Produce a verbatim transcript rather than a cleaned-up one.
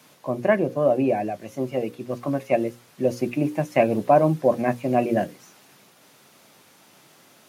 Contrario todavía a la presencia de equipos comerciales, los ciclistas se agruparon por nacionalidades.